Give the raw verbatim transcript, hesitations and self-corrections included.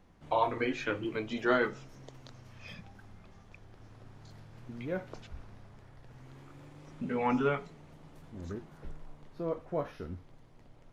Automation in G Drive. Yeah. Do you want to do that? Maybe. So, question.